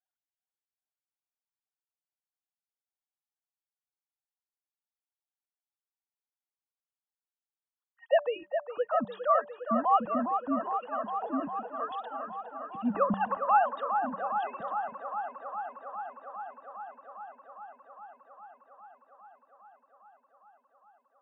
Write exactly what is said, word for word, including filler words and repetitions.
Zippy, click on Start Modern. You don't have a file to run, don't you?